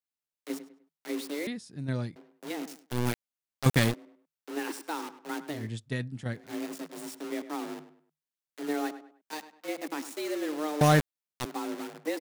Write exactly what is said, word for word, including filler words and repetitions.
Are you serious? And they're like, yes. And I'm like, okay. And then I stop right there. You're just dead in track. I guess this is going to be a problem. And they're like, I, if I see them in real life, I'm bothered by this